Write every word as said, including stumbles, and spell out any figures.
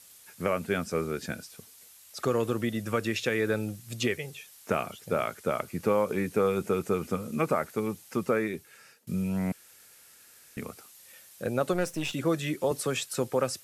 gwarantująca zwycięstwo. Skoro odrobili dwadzieścia jeden w dziewięć. Tak, właśnie. tak, tak. I to, i to, to, to, to no tak, to tutaj mm, miło to. Natomiast jeśli chodzi o coś, co po raz